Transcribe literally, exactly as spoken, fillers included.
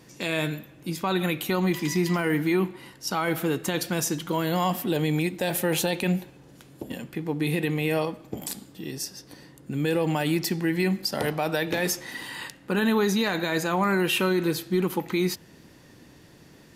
And he's probably gonna kill me if he sees my review. Sorry for the text message going off. Let me mute that for a second. Yeah, people be hitting me up. Jesus. In the middle of my YouTube review. Sorry about that, guys. But anyways, yeah, guys, I wanted to show you this beautiful piece.